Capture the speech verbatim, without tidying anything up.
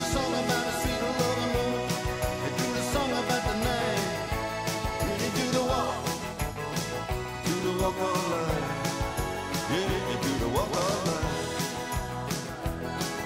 Song about a sweet love and moon. They do the song about the night. Yeah, they do the walk, do the walk all night. Yeah, they do the walk all night.